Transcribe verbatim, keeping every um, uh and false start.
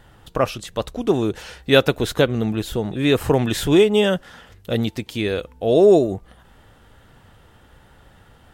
Спрашивают, типа, откуда вы? Я такой с каменным лицом. We are from Lithuania. Они такие, оу.